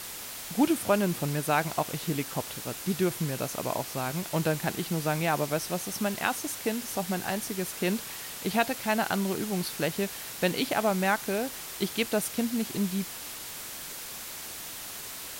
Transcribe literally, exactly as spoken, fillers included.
Gute Freundinnen von mir sagen auch, ich helikoptere. Die dürfen mir das aber auch sagen. Und dann kann ich nur sagen, ja, aber weißt du was, das ist mein erstes Kind, das ist auch mein einziges Kind. Ich hatte keine andere Übungsfläche. Wenn ich aber merke, ich gebe das Kind nicht in die